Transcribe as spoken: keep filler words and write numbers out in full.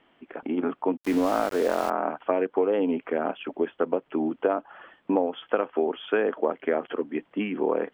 Il continuare a fare polemica su questa battuta mostra forse qualche altro obiettivo. Eh.